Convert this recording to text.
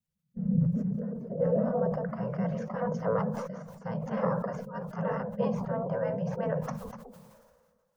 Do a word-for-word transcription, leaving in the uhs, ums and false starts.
Raamatut kõige riskantsemalt, sest said teha kas matala B-stundi või viis minutit.